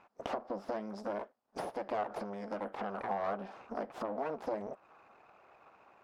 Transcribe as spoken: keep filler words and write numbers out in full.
a couple things that stick out to me that are kind of odd. Like, for one thing,